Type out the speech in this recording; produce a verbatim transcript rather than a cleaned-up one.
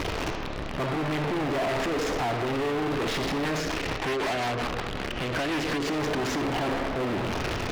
complementing their efforts are Bengaluru practitioners who are encourage patients to seek help early.